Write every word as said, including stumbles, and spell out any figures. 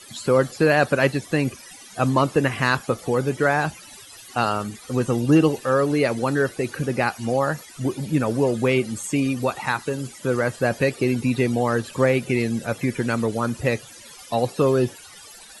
swords to that, but I just think a month and a half before the draft um, it was a little early. I wonder if they could have got more. W- you know, we'll wait and see what happens to the rest of that pick. Getting D J Moore is great. Getting a future number one pick also is